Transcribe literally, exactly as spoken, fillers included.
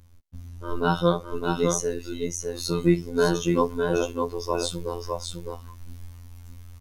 Un marin a donné sa vie pour sauver l'image de l'empereur dans un sous-marin.